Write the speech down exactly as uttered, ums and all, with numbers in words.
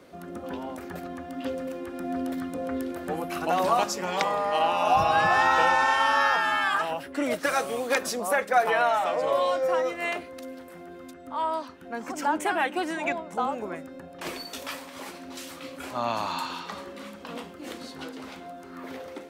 어. 어, 다 나와? 어, 다 같이 가요? 아. 아. 그리고 이따가 누군가 짐 쌀 거 아니야? 어, 잔인해. 아, 난 그 정체 밝혀지는 게 더 궁금해. 아.